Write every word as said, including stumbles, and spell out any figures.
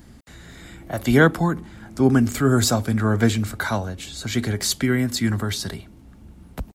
At the airport, the woman threw herself into her vision for college so she could experience university.